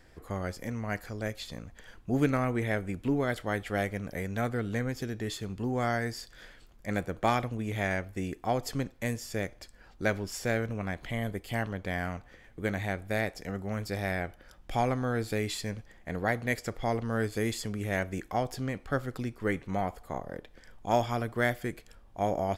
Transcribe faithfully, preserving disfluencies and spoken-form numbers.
cards in my collection. Moving on, we have the Blue Eyes White Dragon, another limited edition Blue Eyes. And at the bottom, we have the Ultimate Insect level seven. When I pan the camera down, we're going to have that, and we're going to have Polymerization. And right next to Polymerization, we have the Ultimate Perfectly Great Moth card. All holographic, all